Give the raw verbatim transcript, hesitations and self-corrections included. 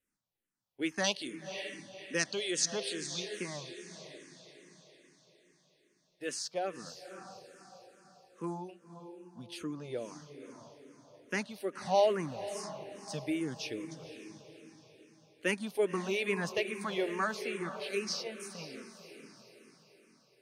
We thank you that through your scriptures we can discover who we truly are. Thank you for calling us to be your children. Thank you for believing us. Thank you for your mercy, your patience, and your